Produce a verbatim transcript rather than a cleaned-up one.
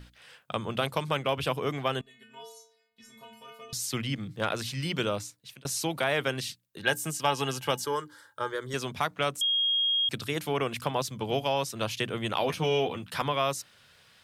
Ähm, und dann kommt man, glaube ich, auch irgendwann in den Genuss, diesen Kontrollverlust zu lieben. Ja, also ich liebe das. Ich finde das so geil, wenn ich, letztens war so eine Situation, äh, wir haben hier so einen Parkplatz, gedreht wurde und ich komme aus dem Büro raus und da steht irgendwie ein Auto und Kameras.